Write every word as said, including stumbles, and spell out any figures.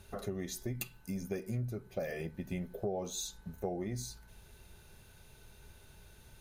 Characteristic is the interplay between Quo's voice